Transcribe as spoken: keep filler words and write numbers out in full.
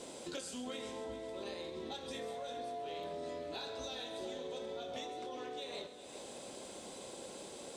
Cause we play a different thing, not like you, but a bit more gay.